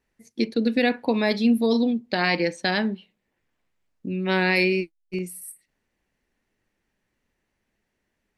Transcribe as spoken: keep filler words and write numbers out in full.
Que tudo vira comédia involuntária, sabe? Mas